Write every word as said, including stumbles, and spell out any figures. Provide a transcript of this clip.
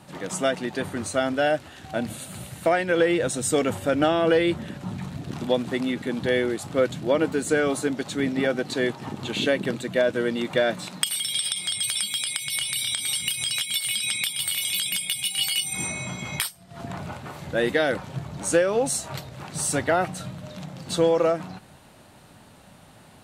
A slightly different sound there. And finally, as a sort of finale, the one thing you can do is put one of the zills in between the other two, just shake them together and you get there you go. Zills, Sagat, Tora,